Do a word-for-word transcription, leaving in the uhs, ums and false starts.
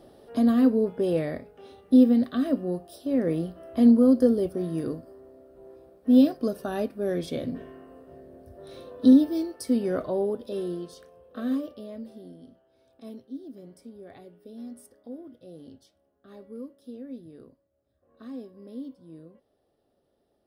and I will bear, even I will carry and will deliver you. The Amplified Version. Even to your old age, I am He, and even to your advanced old age, I will carry you. I have made you